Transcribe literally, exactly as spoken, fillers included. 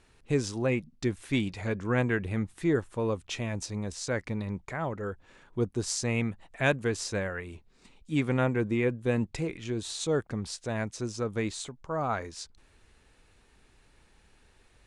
His late defeat had rendered him fearful of chancing a second encounter with the same adversary, even under the advantageous circumstances of a surprise.